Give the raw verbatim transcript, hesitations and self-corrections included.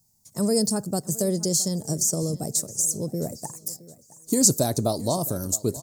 And we're going to talk about the third edition of Solo by Choice. We'll be right back. Here's a fact about law firms with